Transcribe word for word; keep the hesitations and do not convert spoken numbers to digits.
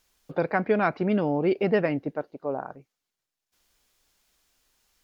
per campionati minori ed eventi particolari.